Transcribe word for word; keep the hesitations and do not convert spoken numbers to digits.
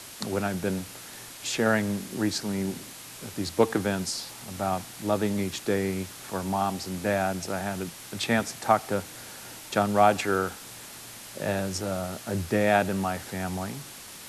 when I've been sharing recently at these book events about loving each day for moms and dads, I had a, a chance to talk to John Roger as a, a dad in my family.